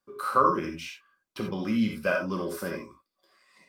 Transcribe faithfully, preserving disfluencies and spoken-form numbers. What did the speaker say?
courage to believe that little thing.